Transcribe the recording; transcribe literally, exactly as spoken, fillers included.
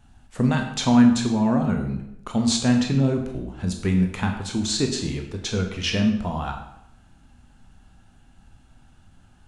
From that time to our own, Constantinople has been the capital city of the Turkish Empire.